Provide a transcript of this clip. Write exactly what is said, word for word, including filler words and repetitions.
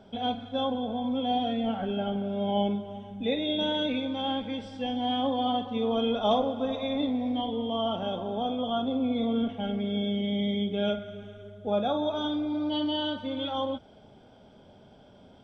أكثرهم لا يعلمون لله ما في السماوات والأرض إن الله هو الغني الحميد ولو أن ما في الأرض